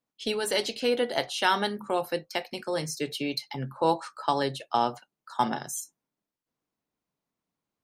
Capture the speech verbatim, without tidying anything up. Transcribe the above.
He was educated at Sharman Crawford Technical Institute and Cork College of Commerce.